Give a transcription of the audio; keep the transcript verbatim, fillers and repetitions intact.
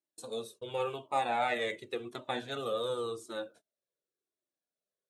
Eu, eu moro no Pará e aqui tem muita pagelança.